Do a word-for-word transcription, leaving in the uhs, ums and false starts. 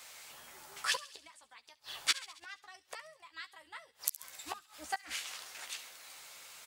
ខ្ញុំជាអ្នកសម្រេចចិត្តថាអ្នកណាត្រូវទៅអ្នកណាត្រូវនៅមកឧស្សាហ៍